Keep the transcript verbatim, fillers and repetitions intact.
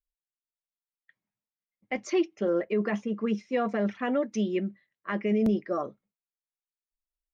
Y teitl yw gallu gweithio fel rhan o dîm ac yn unigol.